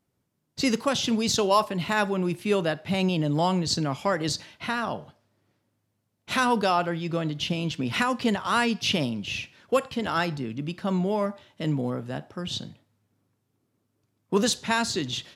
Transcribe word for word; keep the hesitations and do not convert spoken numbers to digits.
See, the question we so often have when we feel that panging and longness in our heart is, how? How, God, are you going to change me? How can I change? What can I do to become more and more of that person? Well, this passage